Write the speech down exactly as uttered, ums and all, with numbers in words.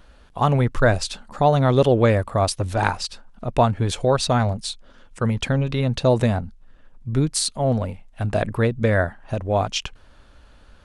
On we pressed, crawling our little way across the vast, upon whose hoar silence, from eternity until then, Boots only and that great bear had watched.